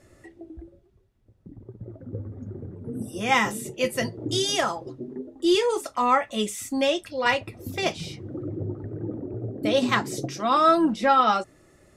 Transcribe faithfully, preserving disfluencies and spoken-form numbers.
Yes, it's an eel. Eels are a snake-like fish. They have strong jaws